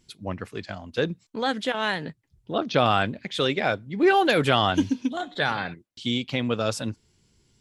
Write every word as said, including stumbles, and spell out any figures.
wonderfully talented. Love John. Love John. Actually, yeah, we all know John. Love John. He came with us and